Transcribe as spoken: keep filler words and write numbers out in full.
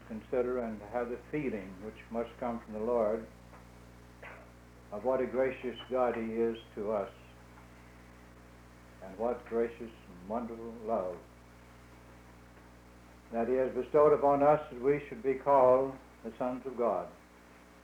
consider and have the feeling, which must come from the Lord, of what a gracious God He is to us, and what gracious and wonderful love that He has bestowed upon us, that we should be called the sons of God.